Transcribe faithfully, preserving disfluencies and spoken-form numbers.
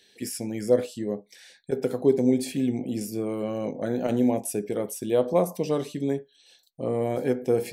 писанный из архива. Это какой-то мультфильм из анимации «Операции Леопласт», тоже архивный. Это